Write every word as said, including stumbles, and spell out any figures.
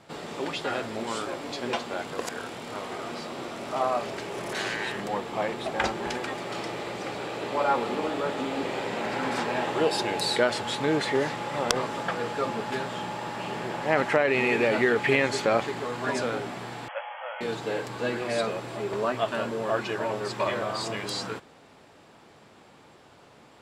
I wish they had more tenants back up here. Uh, Some more pipes down there. What I would really recommend is real snooze. Got some snooze here. All right. They come with this. I haven't tried any of that European stuff. That's a, is that they have a lifetime warranty on their bottom snooze.